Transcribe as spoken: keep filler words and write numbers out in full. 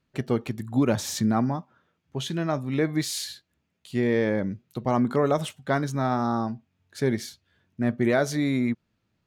και, το, και την κούραση συνάμα, πώς είναι να δουλεύεις και το παραμικρό λάθος που κάνεις να, ξέρεις, να επηρεάζει